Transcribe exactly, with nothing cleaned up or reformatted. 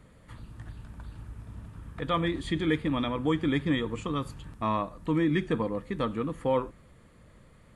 এটা আমি শিটে লিখি, মানে আমার বইতে লিখি নাই অবশ্য, জাস্ট তুমি লিখতে পারো আর কি। তার জন্য ফর